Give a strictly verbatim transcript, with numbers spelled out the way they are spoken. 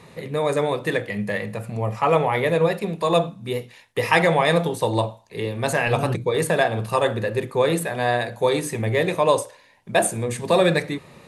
ان هو زي ما قلت لك، انت انت في مرحله معينه دلوقتي مطالب ب- بحاجه معينه توصل لها. إيه، مثلا علاقاتي مم. كويسه، لا انا متخرج بتقدير كويس، انا كويس في مجالي خلاص. بس مش مطالب انك